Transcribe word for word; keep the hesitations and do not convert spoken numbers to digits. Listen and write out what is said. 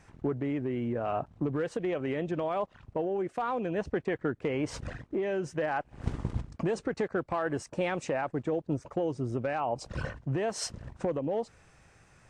would be the uh, lubricity of the engine oil. But what we found in this particular case is that this particular part is camshaft, which opens and closes the valves. This, for the most